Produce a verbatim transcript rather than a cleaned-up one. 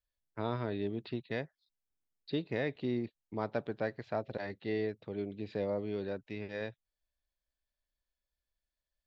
हाँ हाँ, ये भी ठीक है। ठीक है कि माता पिता के साथ रह के थोड़ी उनकी सेवा भी हो जाती है।